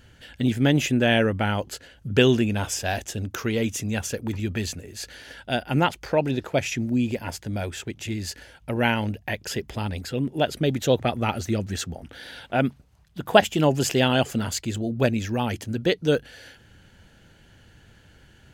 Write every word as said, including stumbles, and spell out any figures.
And you've mentioned there about building an asset and creating the asset with your business. Uh, and that's probably the question we get asked the most, which is around exit planning. So let's maybe talk about that as the obvious one. Um, the question obviously I often ask is, well, when is right? And the bit that